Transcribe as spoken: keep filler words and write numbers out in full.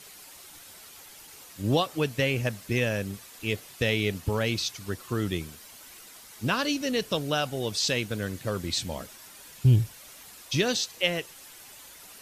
what would they have been if they embraced recruiting? Not even at the level of Saban and Kirby Smart. Hmm. Just at